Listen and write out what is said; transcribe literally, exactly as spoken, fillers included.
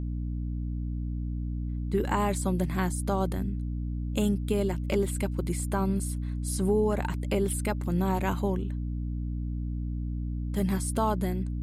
Du är som den här staden. Enkel att älska på distans, svår att älska på nära håll. Den här staden